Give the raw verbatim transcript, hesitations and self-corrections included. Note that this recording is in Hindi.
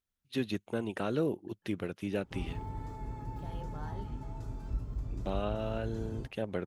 जो जितना निकालो उतनी बढ़ती जाती है। क्या ये बाल है? बाल क्या बढ़